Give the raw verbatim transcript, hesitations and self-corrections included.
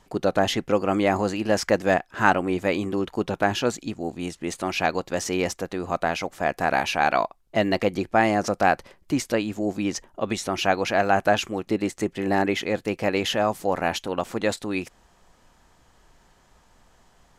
Kutatási programjához illeszkedve három éve indult kutatás az ivóvízbiztonságot veszélyeztető hatások feltárására. Ennek egyik pályázatát, Tiszta ivóvíz, a biztonságos ellátás multidisziplináris értékelése a forrástól a fogyasztóig